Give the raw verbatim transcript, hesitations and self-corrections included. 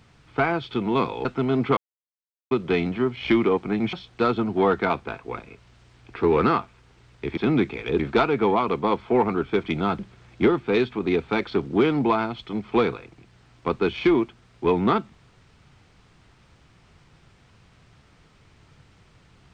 fast and low, get them in trouble. The danger of chute opening just doesn't work out that way. True enough, if it's indicated you've got to go out above four hundred fifty knots, you're faced with the effects of wind blast and flailing. But the chute will not